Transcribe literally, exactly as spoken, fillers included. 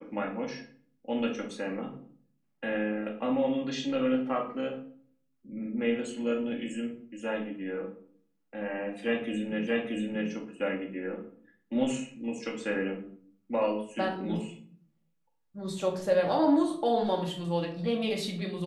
mayhoş. Onu da çok sevmem. Ee, ama onun dışında böyle tatlı meyve sularında üzüm güzel gidiyor. Ee, frenk üzümleri, renk üzümleri çok güzel gidiyor. Muz, muz çok severim. Bal, süt, Ben muz. muz, muz çok severim ama muz olmamış muz olacak. Yemyeşil bir muz